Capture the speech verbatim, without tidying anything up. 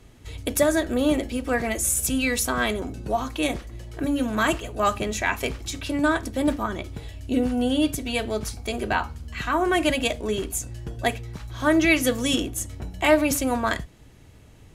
It doesn't mean that people are going to see your sign and walk in. I mean, you might get walk-in traffic, but you cannot depend upon it. You need to be able to think about, how am I going to get leads? Like hundreds of leads every single month.